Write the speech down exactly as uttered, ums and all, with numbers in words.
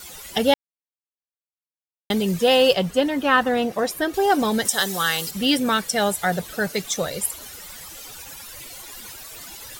Again, ending day, a dinner gathering, or simply a moment to unwind, these mocktails are the perfect choice.